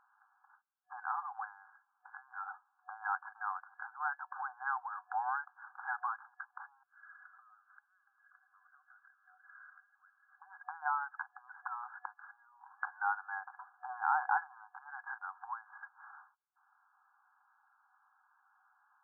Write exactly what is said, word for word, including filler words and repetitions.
And other ways, say, uh, A I technology, because we're at the point now where Bard, chatbots, continue. These A Is can do stuff that you cannot imagine. And I, I didn't even get into the voice